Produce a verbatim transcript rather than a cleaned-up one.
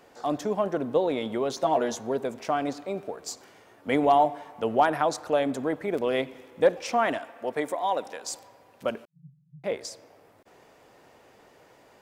on two hundred billion U S dollars worth of Chinese imports. Meanwhile, the White House claimed repeatedly that China will pay for all of this, but case.